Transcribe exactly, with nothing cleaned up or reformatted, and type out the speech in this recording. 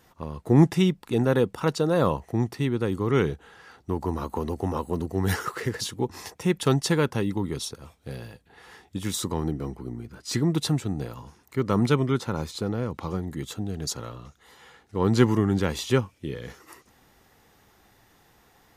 어, 공테이프 옛날에 팔았잖아요. 공테이프에다 이거를 녹음하고 녹음하고 녹음하고 해가지고 테이프 전체가 다 이 곡이었어요. 예, 잊을 수가 없는 명곡입니다. 지금도 참 좋네요. 그 남자분들 잘 아시잖아요. 박완규의 천년의 사랑. 이거 언제 부르는지 아시죠? 예.